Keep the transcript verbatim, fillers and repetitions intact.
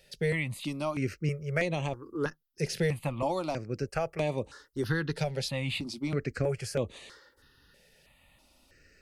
experience, you know, you've been, you may not have le- experienced the lower level, but the top level, you've heard the conversations, you've been with the coaches. So